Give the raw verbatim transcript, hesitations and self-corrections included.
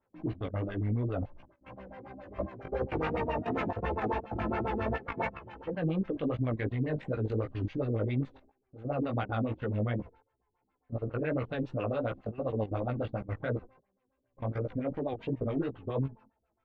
Justo, no, no hay más duda. Tenim totes les marquesines que des de la producció de vins es van demanar en el seu moment. La darrera advertència de la dada de les demandes de refer, com relacionat amb sempre una a tothom,